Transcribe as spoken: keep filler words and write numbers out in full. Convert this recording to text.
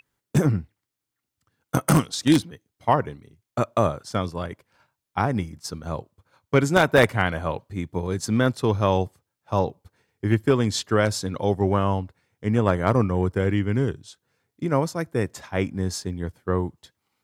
excuse me, pardon me. Uh, uh, sounds like I need some help, but it's not that kind of help, people. It's mental health help. If you're feeling stressed and overwhelmed and you're like, I don't know what that even is. You know, it's like that tightness in your throat.